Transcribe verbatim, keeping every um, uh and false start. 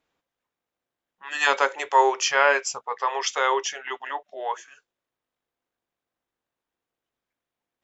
У меня так не получается, потому что я очень люблю кофе.